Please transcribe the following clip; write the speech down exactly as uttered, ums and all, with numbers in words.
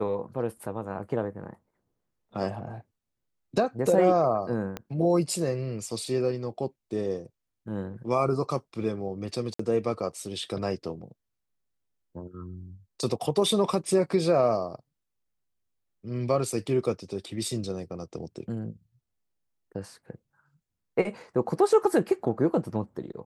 とバルサまだ諦めてない。はいはい。だったでさい、うら、ん、もう一年ソシエダに残って、うん、ワールドカップでもめちゃめちゃ大爆発するしかないと思う。うん。ちょっと今年の活躍じゃ、うん、バルサいけるかって言ったら厳しいんじゃないかなって思ってる。うん、確かに。え、でも今年の活躍結構良かったと思ってるよ。